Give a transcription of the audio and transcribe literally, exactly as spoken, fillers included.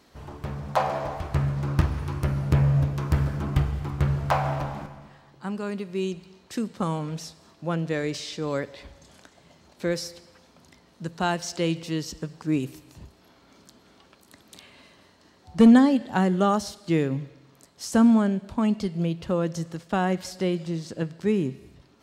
I'm going to read two poems, one very short. First, The Five Stages of Grief. The night I lost you, someone pointed me towards the five stages of grief.